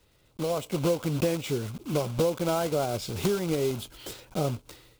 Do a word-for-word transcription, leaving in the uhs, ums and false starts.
lost a broken denture, broken eyeglasses, hearing aids. Um,